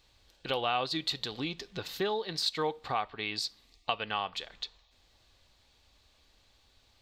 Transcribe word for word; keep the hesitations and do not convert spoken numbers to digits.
It allows you to delete the fill and stroke properties of an object.